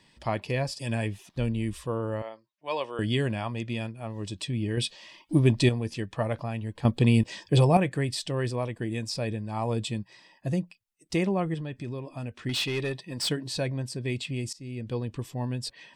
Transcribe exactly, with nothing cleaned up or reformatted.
podcast, and I've known you for uh, well over a year now, maybe on onwards of two years. We've been dealing with your product line, your company, and there's a lot of great stories, a lot of great insight and knowledge. And I think data loggers might be a little unappreciated in certain segments of H V A C and building performance.